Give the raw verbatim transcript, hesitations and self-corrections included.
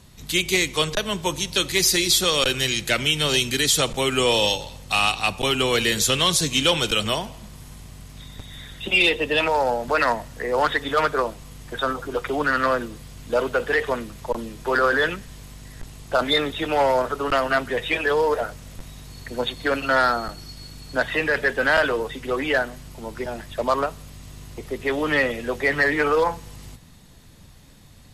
Quique, contame un poquito qué se hizo en el camino de ingreso a Pueblo a, a Pueblo Belén. Son once kilómetros, ¿no? Sí, este, tenemos, bueno, eh, once kilómetros, que son los que, los que unen, ¿no?, el, la ruta tres con, con Pueblo Belén. También hicimos nosotros una, una ampliación de obra que consistió en una, una senda peatonal o ciclovía, ¿no?, como quieran llamarla, este, que une lo que es Medir dos